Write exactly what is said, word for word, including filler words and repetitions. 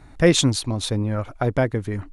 Patience, Monseigneur, I beg of you.